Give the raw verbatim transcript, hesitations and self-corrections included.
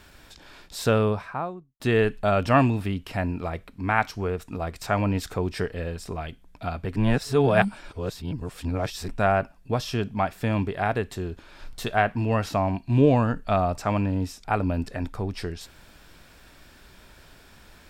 So how did uh, genre movie can like match with like Taiwanese culture is like uh, bigness? So that what should my film be added to to add more some more uh, Taiwanese element and cultures?